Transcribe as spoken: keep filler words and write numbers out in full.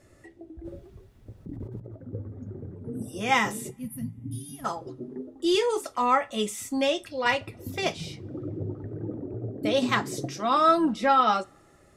Yes, it's an eel. Eels are a snake-like fish. They have strong jaws